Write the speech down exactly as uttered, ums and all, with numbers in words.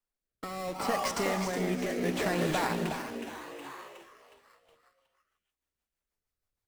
I'll text him when we get the train back.